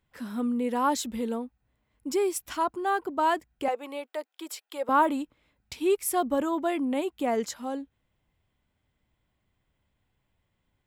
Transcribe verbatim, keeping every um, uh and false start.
हम निराश भेलहुँ जे स्थापनाक बाद कैबिनेटक किछु केबाड़ी ठीकसँ बरोबरि नहि कएल छल।